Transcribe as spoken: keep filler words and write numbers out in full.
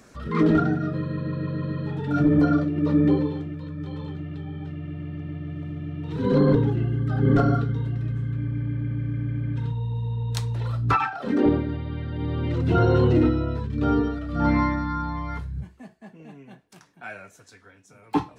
That's such a great sound.